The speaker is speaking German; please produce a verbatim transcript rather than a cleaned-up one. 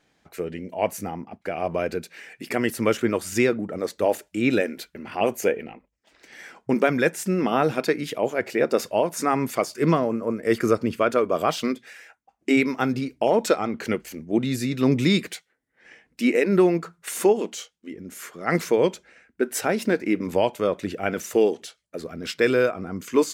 merkwürdigen Ortsnamen abgearbeitet. Ich kann mich zum Beispiel noch sehr gut an das Dorf Elend im Harz erinnern. Und beim letzten Mal hatte ich auch erklärt, dass Ortsnamen fast immer und, und ehrlich gesagt nicht weiter überraschend eben an die Orte anknüpfen, wo die Siedlung liegt. Die Endung Furt, wie in Frankfurt, bezeichnet eben wortwörtlich eine Furt, also eine Stelle an einem Fluss